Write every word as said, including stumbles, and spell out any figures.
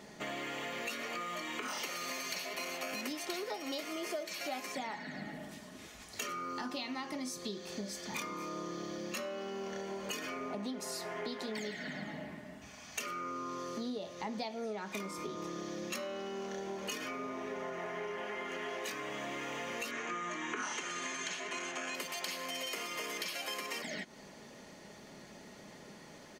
These things like make me so stressed out. Okay, I'm not gonna speak this time. I think speaking me. Yeah, I'm definitely not gonna speak.